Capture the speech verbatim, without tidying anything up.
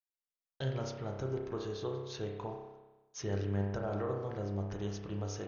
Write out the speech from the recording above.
En las plantas de proceso seco se alimentan al horno las materias primas secas.